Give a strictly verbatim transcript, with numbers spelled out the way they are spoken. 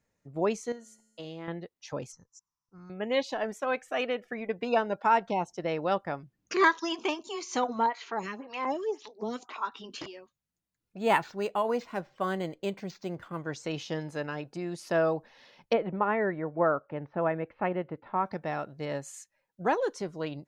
Voices and Choices. Manisha, I'm so excited for you to be on the podcast today. Welcome. Kathleen, thank you so much for having me. I always love talking to you. Yes, we always have fun and interesting conversations, and I do so admire your work. And so I'm excited to talk about this relatively